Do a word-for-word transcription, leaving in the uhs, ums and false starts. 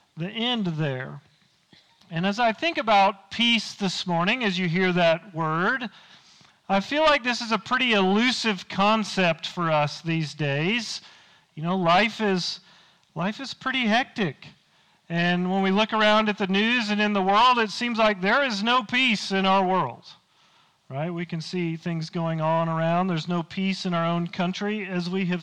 the end there. And as I think about peace this morning, as you hear that word, I feel like this is a pretty elusive concept for us these days. You know, life is life is pretty hectic. And when we look around at the news and in the world, it seems like there is no peace in our world. Right? We can see things going on around. There's no peace in our own country, as we have